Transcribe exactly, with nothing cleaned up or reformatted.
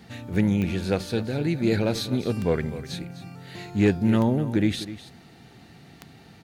v níž zasedali věhlasní odborníci. Jednou, když